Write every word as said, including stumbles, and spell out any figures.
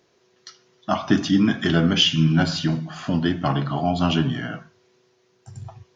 Artétine est la machine-nation fondée par les grands ingénieurs.